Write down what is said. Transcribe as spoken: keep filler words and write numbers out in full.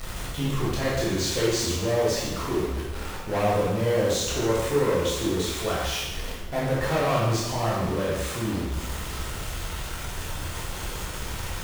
He protected his face as well as he could, while the nails tore furrows through his flesh, and the cut on his arm bled freely.